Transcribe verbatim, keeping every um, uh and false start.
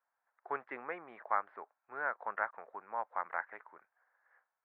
คุณจึงไม่มีความสุขเมื่อคนรักของคุณมอบความรักให้คุณ